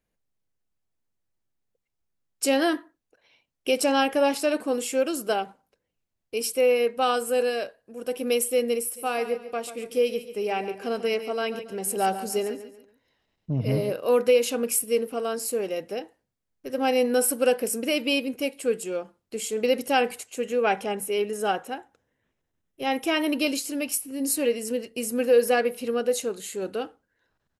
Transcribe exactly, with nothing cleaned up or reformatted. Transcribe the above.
Canım, geçen arkadaşlara konuşuyoruz da işte bazıları buradaki mesleğinden istifa edip başka ülkeye gitti. Yani Kanada'ya falan gitti mesela kuzenim. Hı hı. Ee, orada yaşamak istediğini falan söyledi. Dedim hani nasıl bırakırsın? Bir de bir evin tek çocuğu düşün. Bir de bir tane küçük çocuğu var, kendisi evli zaten. Yani kendini geliştirmek istediğini söyledi. İzmir, İzmir'de özel bir firmada çalışıyordu.